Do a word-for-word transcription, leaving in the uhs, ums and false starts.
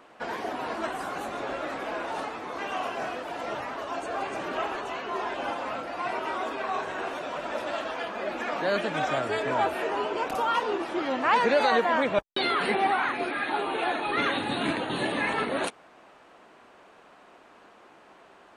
人家这比钱是吧？应该抓进去，哪有这样的？不配合。